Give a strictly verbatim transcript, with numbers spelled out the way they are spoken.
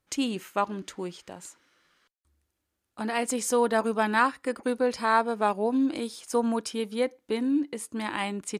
tief, warum tue ich das? Und als ich so darüber nachgegrübelt habe, warum ich so motiviert bin, ist mir ein Zitat